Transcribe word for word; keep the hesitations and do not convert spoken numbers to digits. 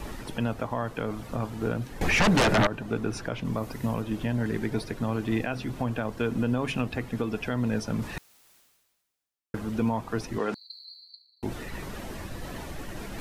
it's been at the heart of, of the, should be at the heart of the discussion about technology generally, because technology, as you point out, the, the notion of technical determinism, democracy or